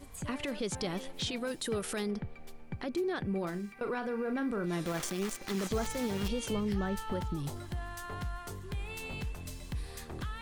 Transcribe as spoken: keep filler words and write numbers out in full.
After his death, she wrote to a friend, "I do not mourn, but rather remember my blessings and the blessing of his long life with me."